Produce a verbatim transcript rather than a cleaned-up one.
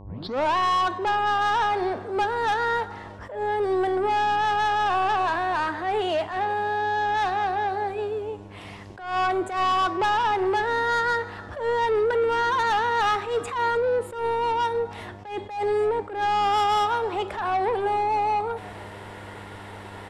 จากบ้านมาเพื่อนมันว่าให้อายก่อนจากบ้านมาเพื่อนมันว่าให้ช้ำสวงไปเป็นนักร้องให้เขารู้